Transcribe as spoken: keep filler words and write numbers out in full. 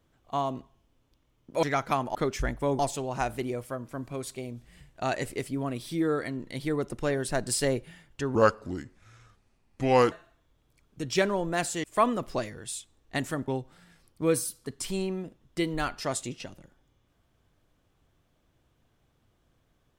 Um, O J dot com, Coach Frank Vogel also will have video from from post game uh, if if you want to hear and hear what the players had to say directly. But the general message from the players and from Vogel was the team did not trust each other.